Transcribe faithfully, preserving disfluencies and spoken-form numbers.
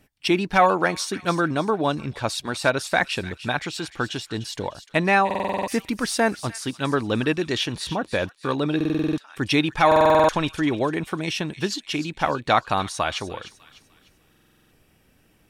J D Power ranks Sleep Number number one in customer satisfaction with mattresses purchased in-store. And now, fifty percent on Sleep Number Limited Edition smart bed for a limited... For J D Power twenty-three award information, visit j d power dot com slash award.